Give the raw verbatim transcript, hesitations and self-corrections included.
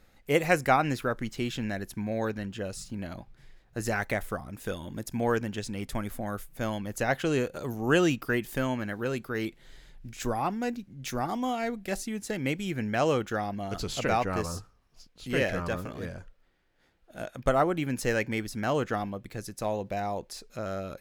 it has gotten this reputation that it's more than just, you know, a Zac Efron film. It's more than just an A twenty-four film. It's actually a, a really great film and a really great drama, drama, I would guess you would say, maybe even melodrama. It's a straight about drama. This. Straight yeah, drama. Definitely. Yeah. Uh, but I would even say like maybe it's a melodrama because it's all about uh,